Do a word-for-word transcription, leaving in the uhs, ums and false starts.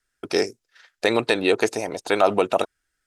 porque tengo entendido que este semestre no has vuelto a